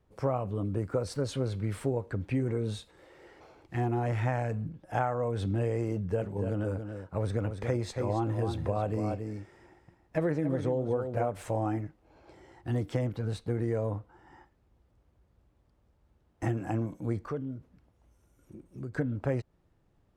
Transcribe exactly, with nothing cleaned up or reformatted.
problem because this was before computers, and I had arrows made that were that gonna, gonna I was gonna I was paste, gonna paste on, on his, his body. body. Everything, Everything was all was worked all out fine, and he came to the studio, and and we couldn't we couldn't paste.